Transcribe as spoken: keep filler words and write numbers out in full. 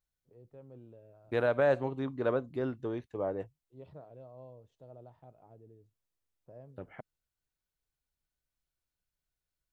إيه، تعمل آه، جرابات، ممكن تجيب جرابات جلد ويكتب عليها. يحرق عليها، اه اشتغل عليها حرق عادي ليه. فاهم. طب